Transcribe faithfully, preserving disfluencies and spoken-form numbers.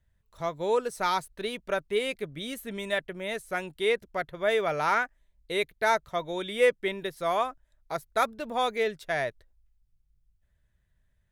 खगोलशास्त्री प्रत्येक बीस मिनटमे सङ्केत पठबैवला एकटा खगोलीय पिण्डसँ स्तब्ध भऽ गेल छथि।